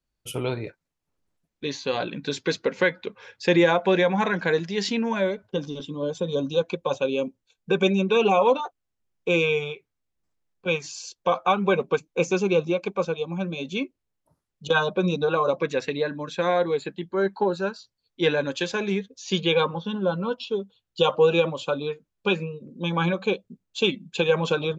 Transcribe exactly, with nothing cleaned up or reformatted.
un solo día. Listo, dale. Entonces, pues perfecto. Sería, podríamos arrancar el diecinueve, que el diecinueve sería el día que pasaría, dependiendo de la hora, eh, pues, pa, ah, bueno, pues este sería el día que pasaríamos en Medellín. Ya dependiendo de la hora, pues ya sería almorzar o ese tipo de cosas. Y en la noche salir. Si llegamos en la noche, ya podríamos salir, pues me imagino que sí, seríamos salir